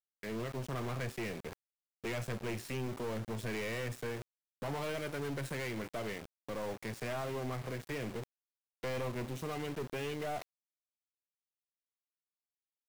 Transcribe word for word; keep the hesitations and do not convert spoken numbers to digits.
en una consola más reciente, dígase Play cinco, Xbox Series S, vamos a agregarle también P C Gamer, está bien, pero que sea algo más reciente, pero que tú solamente tengas